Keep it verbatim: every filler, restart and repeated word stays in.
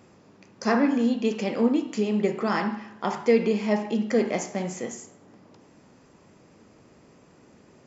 currently they can only claim the grant after they have incurred expenses